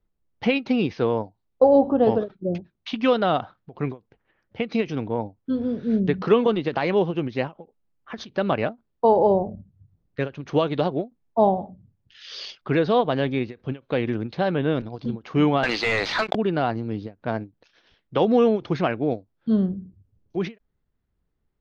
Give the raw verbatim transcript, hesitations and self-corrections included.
페인팅이 있어. 오, 그래, 뭐 그래, 그래. 피규어나 뭐 그런 거 페인팅 해주는 거. 응, 응, 근데 응. 그런 거는 이제 나이 먹어서 좀 이제 할 수 있단 말이야. 어, 어, 내가 좀 좋아하기도 하고. 어. 그래서 만약에 이제 번역가 일을 은퇴하면은 어디 응, 뭐 조용한 이제 산골이나 아니면 이제 약간 너무 도시 말고 응. 도시